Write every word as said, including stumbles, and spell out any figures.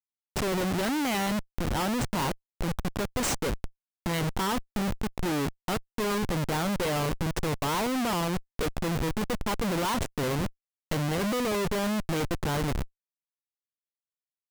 So the young man put on his hat and picked up the stick, and off went the three, up hills and down dales, until by and long they came over the top of the last hill, and there below them lay the diamond.